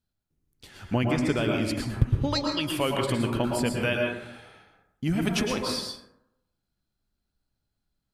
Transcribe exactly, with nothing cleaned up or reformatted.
My guest today is completely focused on the concept that you have a choice.